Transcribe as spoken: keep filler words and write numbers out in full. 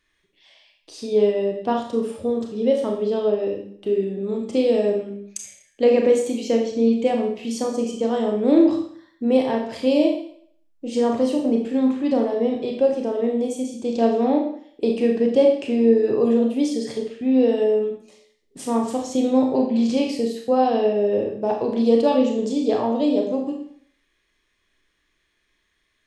qui euh, partent au front, entre guillemets, enfin, je veux dire, euh, de monter euh, la capacité du service militaire en puissance, et cetera, et en nombre. Mais après, j'ai l'impression qu'on n'est plus non plus dans la même époque et dans la même nécessité qu'avant, et que peut-être qu'aujourd'hui, ce serait plus euh, enfin, forcément obligé que ce soit euh, bah, obligatoire. Et je me dis, il y a, en vrai, il y a beaucoup